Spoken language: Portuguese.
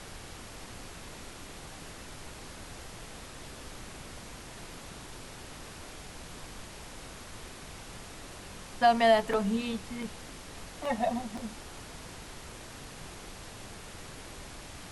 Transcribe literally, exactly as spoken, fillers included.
Tome Electrohit.